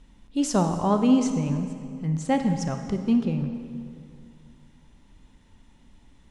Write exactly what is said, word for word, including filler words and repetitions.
He saw all these things and set himself to thinking.